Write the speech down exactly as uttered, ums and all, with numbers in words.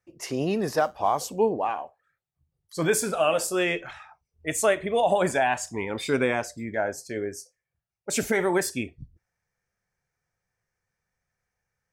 eighteen? Is that possible? Wow. So this is honestly, it's like people always ask me, I'm sure they ask you guys too, is what's your favorite whiskey?